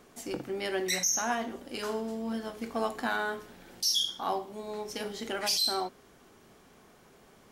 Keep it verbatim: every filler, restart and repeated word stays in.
Esse primeiro aniversário, eu resolvi colocar alguns erros de gravação.